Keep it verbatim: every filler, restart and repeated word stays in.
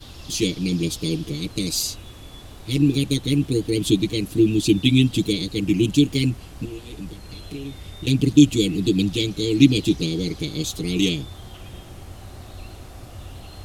usia enam belas tahun ke atas. Han mengatakan program suntikan flu musim dingin juga akan diluncurkan mulai empat April yang bertujuan untuk menjangkau lima juta warga Australia.